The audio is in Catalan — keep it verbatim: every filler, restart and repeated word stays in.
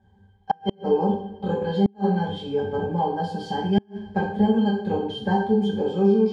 Aquest valor representa l'energia per mol necessària per treure electrons d'àtoms gasosos